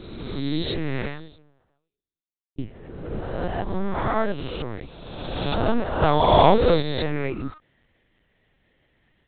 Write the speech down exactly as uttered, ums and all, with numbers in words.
part of the story. Um, I'll also generate